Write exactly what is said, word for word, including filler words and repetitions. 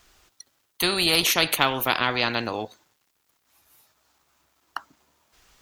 Dw i eisiau cael fy arian yn ôl.